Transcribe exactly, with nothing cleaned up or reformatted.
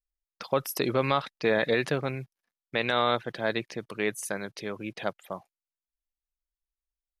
Trotz der Übermacht der älteren Männer verteidigte Brez seine Theorie tapfer.